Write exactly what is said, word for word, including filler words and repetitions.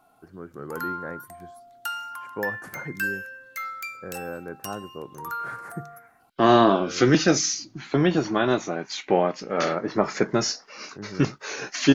Das muss ich mal überlegen, eigentlich ist Sport bei mir äh, an der Tagesordnung. Ah, für mich ist, für mich ist meinerseits Sport, äh, ich mache Fitness. Mhm. Viel